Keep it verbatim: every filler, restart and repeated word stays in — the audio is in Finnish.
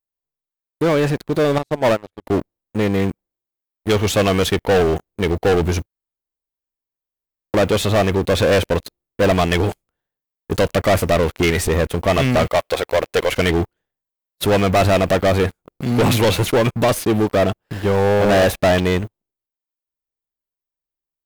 Joo, ja sitten kuten on vähän samalla, niin, niin joskus sanoin myöskin koulu, niin koulu pysyy. Että jos sä saa niin tosi e-sport-elämän, niin, niin totta kai sä tarvitset kiinni siihen, että sun kannattaa mm. katsoa se kortti, koska niin Suomen pääsee aina takaisin, mm. kun sulla on se Suomen passi mukana. Joo. Ja näin edespäin, niin